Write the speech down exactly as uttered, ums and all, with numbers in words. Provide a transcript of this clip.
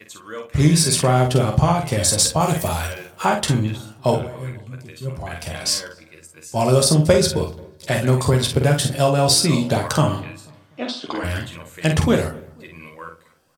Please subscribe to our podcast at Spotify, iTunes, oh, your podcast. Follow us on Facebook at No Credits Production L L C dot com, Instagram, and Twitter